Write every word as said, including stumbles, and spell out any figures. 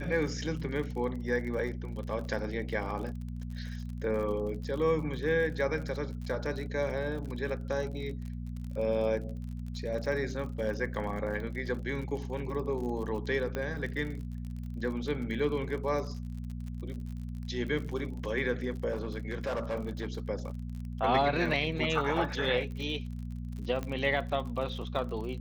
मैंने उसलिए तुम्हें फ़ोन किया कि भाई तुम बताओ चाचा जी का क्या हाल है। तो चलो मुझे ज़्यादा चाचा चाचा जी का है, मुझे लगता है कि अ, चाचा जी इसमें पैसे कमा रहे हैं, क्योंकि जब भी उनको फ़ोन करो तो वो रोते ही रहते हैं, लेकिन जब उनसे मिलो तो उनके पास पूरी जेबें पूरी भरी रहती है पैसों से, गिरता रहता है उनकी जेब से पैसा। लेकिन अरे नहीं नहीं, पूछा वो जो है कि जब मिलेगा तब बस उसका दो ही